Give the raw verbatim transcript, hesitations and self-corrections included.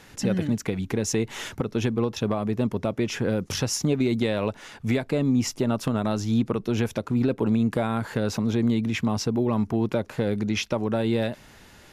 a technické výkresy, protože bylo třeba, aby ten potápěč přesně věděl, v jakém místě na co narazí, protože v takovýchhle podmínkách samozřejmě, i když má sebou lampu, tak když ta voda je